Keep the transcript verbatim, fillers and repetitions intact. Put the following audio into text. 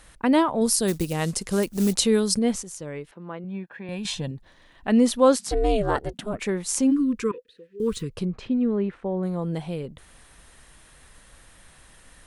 I now also began to collect the materials necessary for my new creation, and this was to me like the torture of single drops of water continually falling on the head.